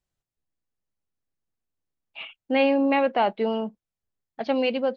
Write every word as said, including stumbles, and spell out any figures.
नहीं, मैं बताती हूँ। अच्छा, मेरी बात